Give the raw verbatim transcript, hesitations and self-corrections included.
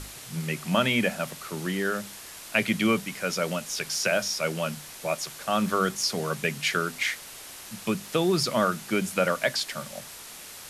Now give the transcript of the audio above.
make money, to have a career. I could do it because I want success. I want lots of converts or a big church. But those are goods that are external.